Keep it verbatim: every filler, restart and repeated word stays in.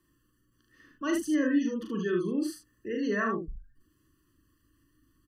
Mas sim, ali junto com Jesus, ele é o